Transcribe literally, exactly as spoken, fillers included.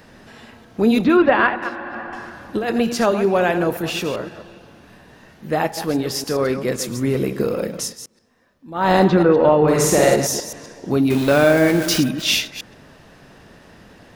When you do that, let me tell you what I know for sure. That's when your story gets really good. Maya Angelou always says, when you learn, teach.